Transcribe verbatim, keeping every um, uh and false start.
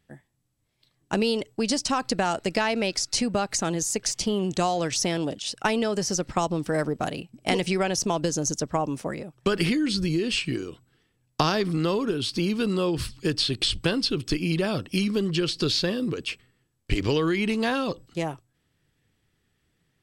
I mean, we just talked about the guy makes two bucks on his sixteen dollar sandwich. I know this is a problem for everybody. And well, if you run a small business, it's a problem for you. But here's the issue. I've noticed, even though it's expensive to eat out, even just a sandwich, people are eating out. Yeah.